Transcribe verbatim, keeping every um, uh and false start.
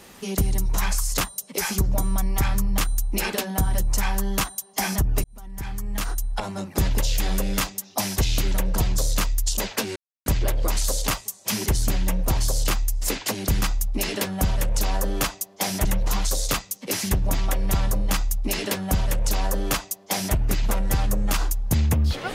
Get it imposter. If you want my nana, need a lot of dollar and a big banana. I'm a perpetrator on the shit I'm gangsta. Smoke it up like Rasta. Need a ceiling buster. Take it in. Need a lot of dollar and an imposter. If you want my nana, need a lot of dollar and a big banana.